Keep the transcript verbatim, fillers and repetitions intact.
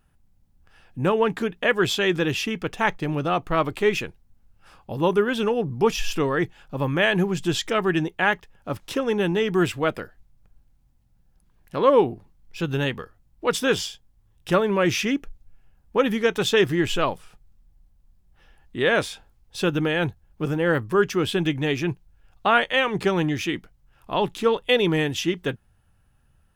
No one could ever say that a sheep attacked him without provocation, although there is an old bush story of a man who was discovered in the act of killing a neighbor's wether. "Hello," said the neighbor. "What's this? Killing my sheep? What have you got to say for yourself?" "Yes," said the man, with an air of virtuous indignation, "I am killing your sheep. I'll kill any man's sheep that